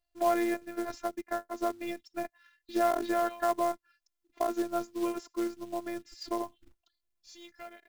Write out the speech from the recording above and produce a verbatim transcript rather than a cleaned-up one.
Mora aniversário de casamentos, né? Já, já acaba fazendo as duas coisas no momento só. Sim, cara,